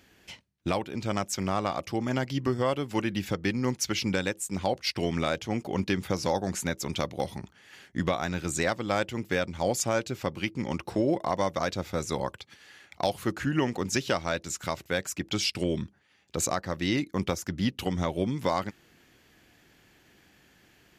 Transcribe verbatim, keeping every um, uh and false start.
Laut Internationaler Atomenergiebehörde wurde die Verbindung zwischen der letzten Hauptstromleitung und dem Versorgungsnetz unterbrochen. Über eine Reserveleitung werden Haushalte, Fabriken und Co. aber weiter versorgt. Auch für Kühlung und Sicherheit des Kraftwerks gibt es Strom. Das A K W und das Gebiet drumherum waren